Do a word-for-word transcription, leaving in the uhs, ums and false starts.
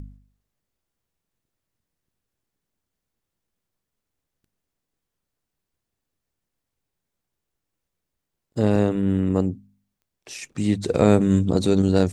Ähm, man spielt, ähm, also in seinem